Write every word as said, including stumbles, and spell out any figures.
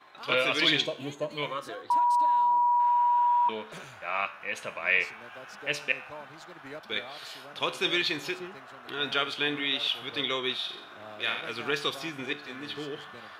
Trotzdem äh, würde ich stoppen, wir stoppen. Nur, warte. So, ja, er ist dabei. Er ist back. Trotzdem würde ich ihn sitten. Ja, Jarvis Landry, ich würde den, glaube ich, ja, also Rest of Season sehe ich den nicht hoch.